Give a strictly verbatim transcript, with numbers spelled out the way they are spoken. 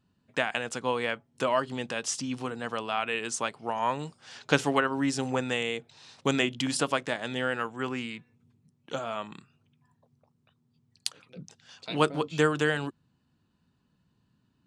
that, and it's like, oh yeah, the argument that Steve would have never allowed it is like wrong, because for whatever reason, when they when they do stuff like that and they're in a really um what, what they're they're in